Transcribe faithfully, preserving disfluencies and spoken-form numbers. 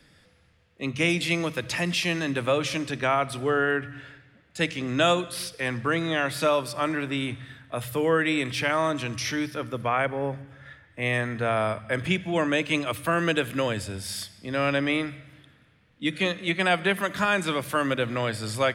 engaging with attention and devotion to God's word, taking notes and bringing ourselves under the authority and challenge and truth of the Bible. And uh, and people were making affirmative noises. You know what I mean? You can you can have different kinds of affirmative noises. Like